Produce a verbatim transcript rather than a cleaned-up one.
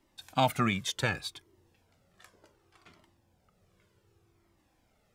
after each test.